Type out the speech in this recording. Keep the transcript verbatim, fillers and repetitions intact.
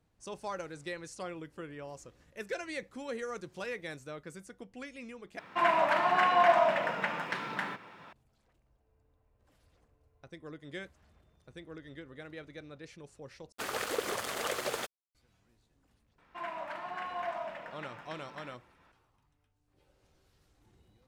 So far, though, this game is starting to look pretty awesome. It's gonna be a cool hero to play against, though, because it's a completely new mechanic. I think we're looking good. I think we're looking good. We're gonna be able to get an additional four shots. Oh no, oh no, oh no.